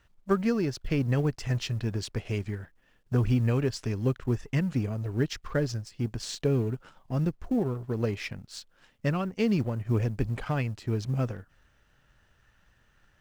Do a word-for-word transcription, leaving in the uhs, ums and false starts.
Virgilius paid no attention to this behavior, though he noticed they looked with envy on the rich presents he bestowed on the poorer relations, and on anyone who had been kind to his mother.